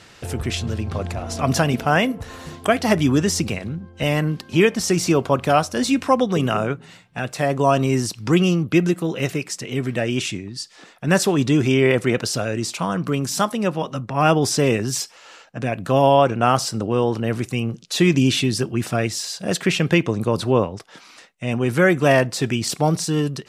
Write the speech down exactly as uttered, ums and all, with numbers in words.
For Christian Living Podcast. I'm Tony Payne. Great to have you with us again. And here at the C C L Podcast, as you probably know, our tagline is bringing biblical ethics to everyday issues. And that's what we do here every episode, is try and bring something of what the Bible says about God and us and the world and everything to the issues that we face as Christian people in God's world. And we're very glad to be sponsored